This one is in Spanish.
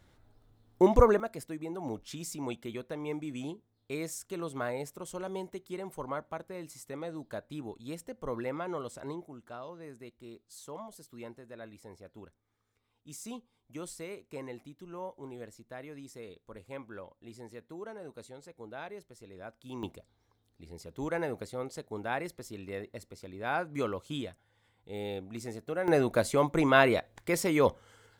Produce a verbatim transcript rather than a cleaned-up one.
Un problema que estoy viendo muchísimo y que yo también viví es que los maestros solamente quieren formar parte del sistema educativo y este problema nos los han inculcado desde que somos estudiantes de la licenciatura. Y sí, yo sé que en el título universitario dice, por ejemplo, licenciatura en educación secundaria, especialidad química, licenciatura en educación secundaria, especialidad, especialidad biología, eh, licenciatura en educación primaria, qué sé yo.